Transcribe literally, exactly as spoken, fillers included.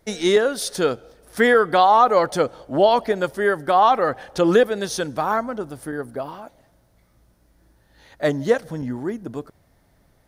is to fear God or to walk in the fear of God or to live in this environment of the fear of God. And yet when you read the book,